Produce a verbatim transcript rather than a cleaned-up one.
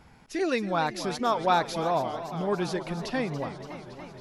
Sealing wax is not wax at all, nor does it contain wax.